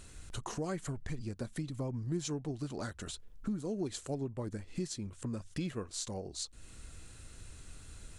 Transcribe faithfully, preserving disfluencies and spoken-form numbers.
to cry for pity at the fate of our miserable little actress, who is always followed by the hissing from the theatre stalls.